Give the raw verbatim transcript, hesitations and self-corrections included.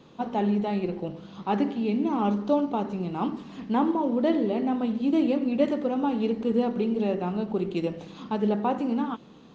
தள்ளி தான் இருக்கும். அதுக்கு என்ன அர்த்தம்னு பார்த்தீங்கன்னா, நம்ம உடல்ல நம்ம இதயம் இடதுபுறமா இருக்குது அப்படிங்கிறது தாங்க குறிக்குது. அதுல பார்த்தீங்கன்னா